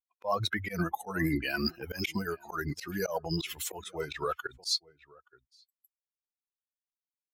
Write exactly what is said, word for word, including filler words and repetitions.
Boggs began recording again, eventually recording three albums for Folkways Records.